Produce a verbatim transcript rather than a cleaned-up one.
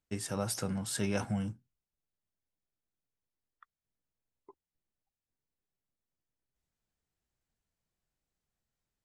E se elas estão, não seria ruim.